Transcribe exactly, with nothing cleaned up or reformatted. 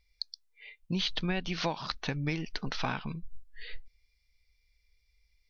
nicht mehr die Worte mild und warm,